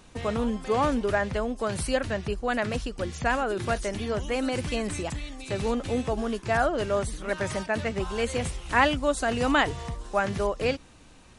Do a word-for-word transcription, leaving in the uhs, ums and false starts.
con un dron durante un concierto en Tijuana, México, el sábado y fue atendido de emergencia. Según un comunicado de los representantes de iglesias, algo salió mal cuando él